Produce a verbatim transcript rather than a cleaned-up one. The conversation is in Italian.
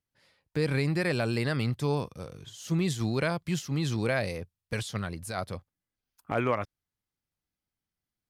per rendere l'allenamento eh, su misura, più su misura e personalizzato? Allora,